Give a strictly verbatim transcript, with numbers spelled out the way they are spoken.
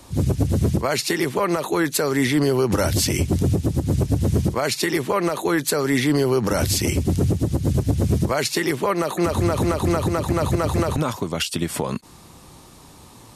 Ваш телефон находится в режиме вибрации. Ваш телефон находится в режиме вибрации. Ваш телефон нахуй нахуй нахуй нахуй нахуй нахуй нахуй нахуй нахуй ваш телефон.